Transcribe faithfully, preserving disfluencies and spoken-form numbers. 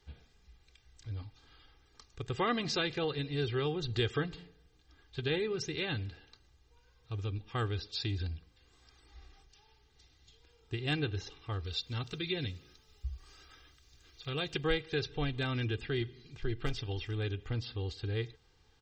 You know. But the farming cycle in Israel was different. Today was the end of the harvest season. The end of this harvest, not the beginning. So I'd like to break this point down into three three principles, related principles today.